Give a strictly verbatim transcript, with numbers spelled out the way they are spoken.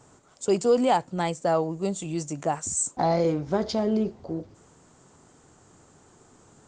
So it's only at night that we're going to use the gas. I virtually cook